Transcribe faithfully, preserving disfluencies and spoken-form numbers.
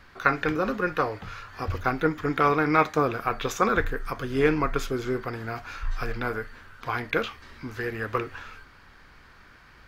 Content தானே print ஆகும். அப்போ கண்டென்ட் பிரிண்ட் ஆகுதுன்னா என்ன அர்த்தம்? இல்லை அட்ரஸ் தானே இருக்குது. அப்போ ஏன்னு மட்டும் ஸ்பெசிஃபை பண்ணிங்கன்னா அது என்னது? Pointer variable.